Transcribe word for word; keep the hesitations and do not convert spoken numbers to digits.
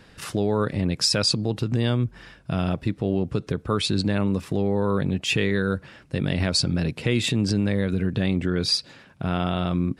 floor and accessible to them. Uh, people will put their purses down on the floor in a chair. They may have some medications in there that are dangerous. Um,